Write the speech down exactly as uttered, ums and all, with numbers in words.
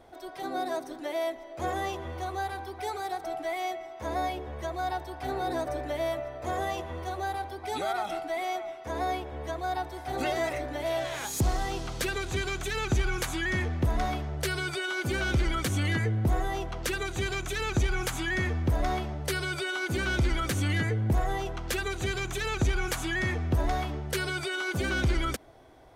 Tu camarade tout de même, aïe, camarade tout camarade tout de même, aïe, camarade tout camarade tout de même, aïe, camarade tout camarade tout de même, aïe, camarade tout camarade tout de même, aïe. Jalousie, jalousie, jalousie, aïe. Jalousie, jalousie, jalousie, aïe. Jalousie, jalousie, jalousie, aïe. Jalousie, jalousie, jalousie, aïe. Jalousie, jalousie, jalousie, aïe.